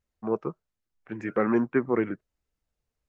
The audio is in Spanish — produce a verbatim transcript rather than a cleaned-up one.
moto, principalmente por el